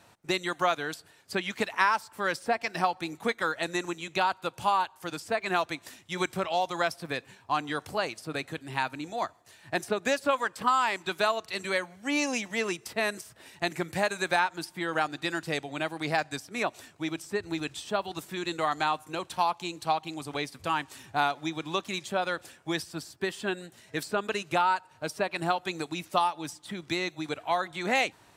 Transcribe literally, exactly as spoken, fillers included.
than your brothers, so you could ask for a second helping quicker, and then when you got the pot for the second helping, you would put all the rest of it on your plate so they couldn't have any more. And so this over time developed into a really, really tense and competitive atmosphere around the dinner table. Whenever we had this meal, we would sit and we would shovel the food into our mouths. No talking. Talking was a waste of time. Uh, we would look at each other with suspicion. If somebody got a second helping that we thought was too big, we would argue, hey,